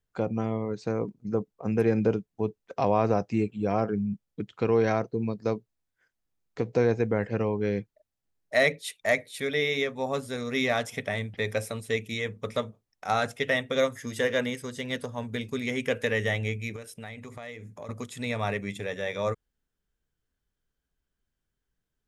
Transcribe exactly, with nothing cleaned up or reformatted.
करना वैसा, मतलब अंदर ही अंदर बहुत आवाज आती है कि यार इन- कुछ करो यार तुम, मतलब कब तक ऐसे बैठे रहोगे। एक्च एक्चुअली ये बहुत जरूरी है आज के टाइम पे, कसम से कि ये मतलब आज के टाइम पे अगर हम फ्यूचर का नहीं सोचेंगे तो हम बिल्कुल यही करते रह जाएंगे कि बस नाइन टू फाइव और कुछ नहीं हमारे बीच रह जाएगा। और